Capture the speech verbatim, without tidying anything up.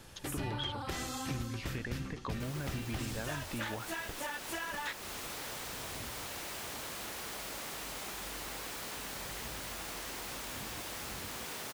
monstruoso, indiferente como una divinidad antigua.